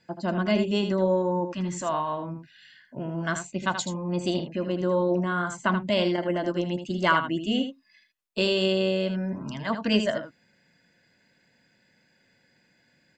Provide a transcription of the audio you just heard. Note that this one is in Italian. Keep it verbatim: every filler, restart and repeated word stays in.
Cioè, magari vedo, che ne so, una, ti faccio un esempio, vedo una stampella, quella dove metti gli abiti, e mm, ne ho presa.